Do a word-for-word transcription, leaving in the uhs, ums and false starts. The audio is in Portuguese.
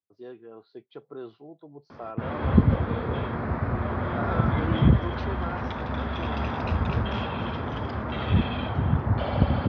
Eu sei que tinha presunto, mussarela, não tinha massa.